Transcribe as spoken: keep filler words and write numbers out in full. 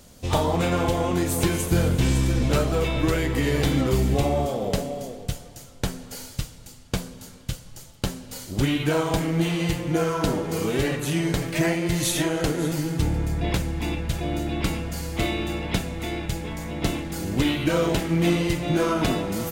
On and on, it's just another break in the wall. We don't need no education. We don't need no